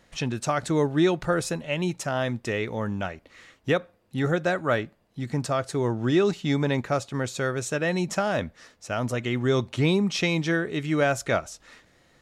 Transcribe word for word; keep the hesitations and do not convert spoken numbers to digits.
to talk to a real person anytime, day or night. Yep, you heard that right. You can talk to a real human in customer service at any time. Sounds like a real game changer if you ask us.